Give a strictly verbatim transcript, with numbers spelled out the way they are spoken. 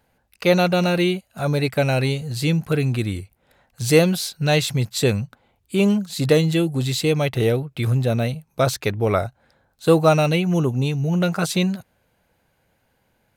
केनाडानारि-आमेरिकानारि gym फोरोंगिरि James नाइस्मिथजों इं जिदाइनजौ गुजिसे मायथाइयाव दिहुनजानाय बास्केटबला जौगानानै मुलुगनि मुंदांखासिन